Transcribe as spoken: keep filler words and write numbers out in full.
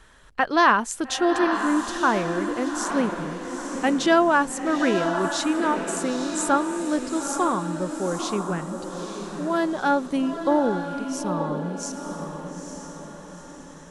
At last the children grew tired and sleepy, and Jo asked Maria would she not sing some little song before she went, one of the old songs.